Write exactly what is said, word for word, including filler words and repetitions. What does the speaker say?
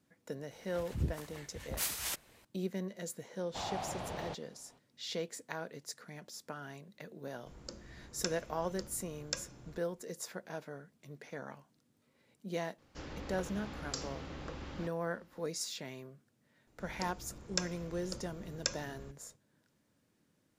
than the hill bending to it. Even as the hill shifts its edges, shakes out its cramped spine at will, so that all that seems builds its forever in peril. Yet it does not crumble, nor voice shame, perhaps learning wisdom in the bends,